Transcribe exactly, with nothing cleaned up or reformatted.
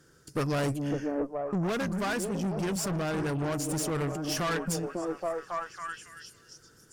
But like, what advice would you give somebody that wants to sort of chart